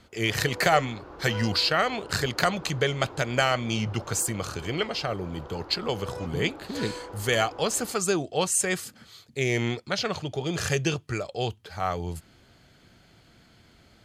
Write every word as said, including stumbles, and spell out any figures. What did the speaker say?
חלקם היו שם, חלקם הוא קיבל מתנה מדוכסים אחרים, למשל, או מדוד שלו וכולי. והאוסף הזה הוא אוסף, מה שאנחנו קוראים חדר פלאות,